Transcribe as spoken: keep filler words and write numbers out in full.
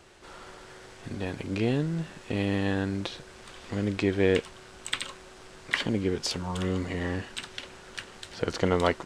and then again, and I'm gonna give it I'm just gonna give it some room here, so it's gonna like